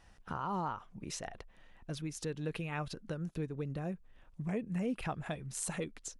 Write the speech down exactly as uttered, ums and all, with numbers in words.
Ah, we said, as we stood looking out at them through the window, won't they come home soaked?